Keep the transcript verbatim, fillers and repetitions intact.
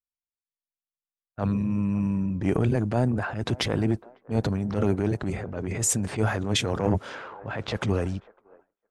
أم بيقول لك بقى ان حياته اتشقلبت مية وتمانين درجة. بيقول لك بيحب بقى، بيحس ان في واحد ماشي وراه، واحد شكله غريب.